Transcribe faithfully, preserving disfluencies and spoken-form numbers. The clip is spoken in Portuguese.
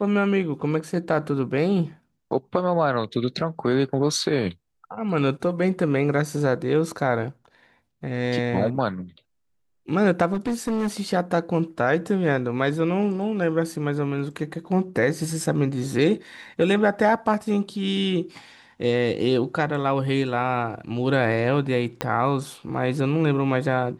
Ô, meu amigo, como é que você tá? Tudo bem? Opa, meu mano, tudo tranquilo e com você? Ah, mano, eu tô bem também, graças a Deus, cara. Que bom, É... mano. Mano, eu tava pensando em assistir Attack on Titan, viado, mas eu não, não lembro, assim, mais ou menos o que que acontece, você sabe me dizer? Eu lembro até a parte em que é, e- o cara lá, o rei lá, Mura Eldia e tal, mas eu não lembro mais da,